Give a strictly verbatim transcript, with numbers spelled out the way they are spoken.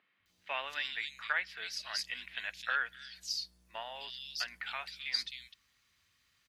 Following the Crisis on Infinite Earths, Maul's uncostumed